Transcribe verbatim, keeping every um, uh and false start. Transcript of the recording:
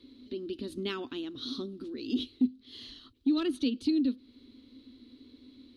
because now I am hungry. You want to stay tuned to